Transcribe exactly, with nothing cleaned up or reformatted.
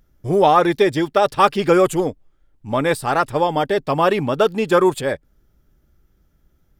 હું આ રીતે જીવતા થાકી ગયો છું. મને સારા થવા માટે તમારી મદદની જરૂર છે!